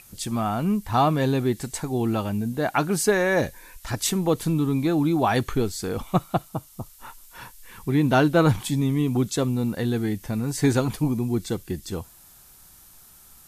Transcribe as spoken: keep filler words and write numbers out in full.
지만 다음 엘리베이터 타고 올라갔는데 아 글쎄 닫힌 버튼 누른 게 우리 와이프였어요. 우리 날다람쥐님이 못 잡는 엘리베이터는 세상 누구도 못 잡겠죠.